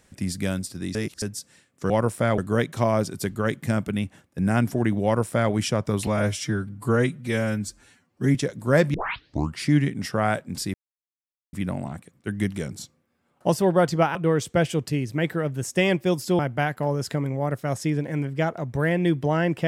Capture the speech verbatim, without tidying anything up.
these guns to these kids. For waterfowl, a great cause. It's a great company. The nine forty waterfowl, we shot those last year. Great guns. Reach out, grab your, shoot it, and try it, and see if you don't like it. They're good guns. Also, we're brought to you by Outdoor Specialties, maker of the Stanfield stool. I back all this coming waterfowl season, and they've got a brand new blind cast